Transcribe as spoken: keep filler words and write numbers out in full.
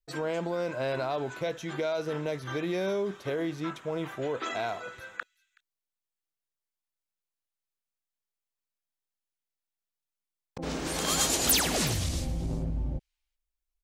rambling, and I will catch you guys in the next video. Terry Z twenty-four out.